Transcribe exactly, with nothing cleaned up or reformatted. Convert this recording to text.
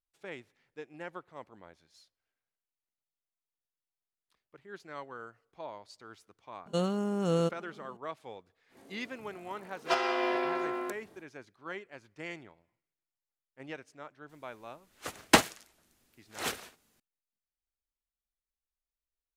faith that never compromises. But here's now where Paul stirs the pot. Uh. The feathers are ruffled. Even when one has a, has a faith that is as great as Daniel, and yet it's not driven by love, he's not.